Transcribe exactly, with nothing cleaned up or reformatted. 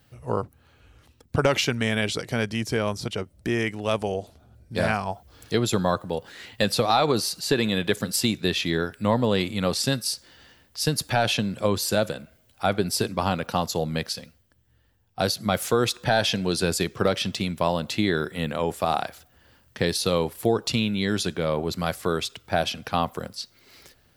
or production manage that kind of detail on such a big level yeah. now. It was remarkable. And so I was sitting in a different seat this year. Normally, you know, since since Passion oh seven, I've been sitting behind a console mixing. I, my first Passion was as a production team volunteer in oh five. Okay, so fourteen years ago was my first Passion conference.